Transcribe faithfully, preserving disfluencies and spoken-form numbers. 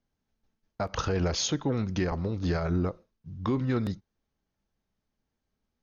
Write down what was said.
Après la Seconde Guerre mondiale, Gomiony.